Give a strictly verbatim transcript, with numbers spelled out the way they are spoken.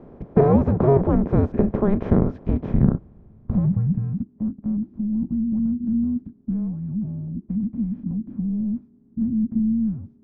Belles and conferences and trade shows each year. Conferences are absolutely one of the most valuable educational tools that you can use